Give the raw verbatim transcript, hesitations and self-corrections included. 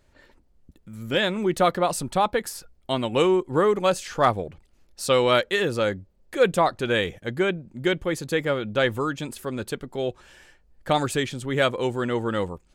Then we talk about some topics on the low road less traveled. So uh, it is a good talk today, a good good place to take a divergence from the typical conversations we have over and over and over.